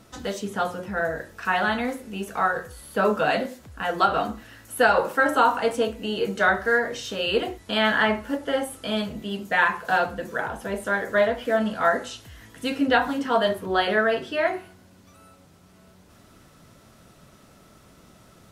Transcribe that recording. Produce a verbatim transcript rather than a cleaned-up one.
that she sells with her Kyliners. These are so good. I love them. So first off, I take the darker shade and I put this in the back of the brow. So I start right up here on the arch, because you can definitely tell that it's lighter right here.